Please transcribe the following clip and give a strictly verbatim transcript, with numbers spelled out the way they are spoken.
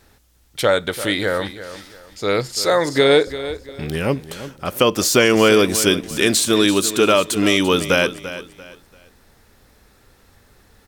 try to defeat him. So sounds good. Yeah, I felt the same way. Like I said, instantly, what stood out to me was that